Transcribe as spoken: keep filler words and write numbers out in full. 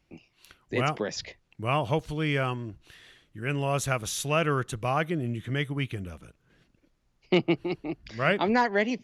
it's well, brisk. Well, hopefully um, your in-laws have a sled or a toboggan and you can make a weekend of it. Right? I'm not ready.